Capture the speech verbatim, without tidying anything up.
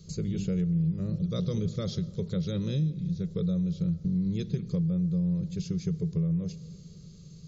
Sergiusza Rybnina. Dwa tomy flaszek pokażemy i zakładamy, że nie tylko będą cieszyły się popularnością,